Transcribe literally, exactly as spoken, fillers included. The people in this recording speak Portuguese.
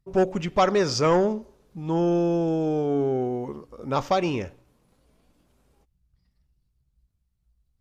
um pouco de parmesão no, na farinha.